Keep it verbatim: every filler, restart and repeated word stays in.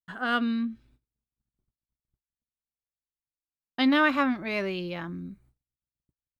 Um, I know I haven't really, um